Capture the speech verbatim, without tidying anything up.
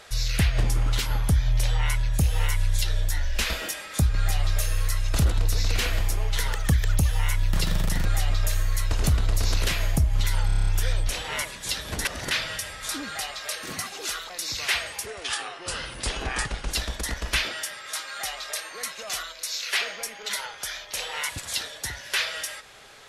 Great job. Get ready for the match.